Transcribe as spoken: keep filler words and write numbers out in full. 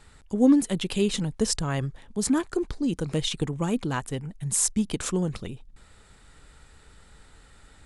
A woman's education at this time was not complete unless she could write Latin and speak it fluently.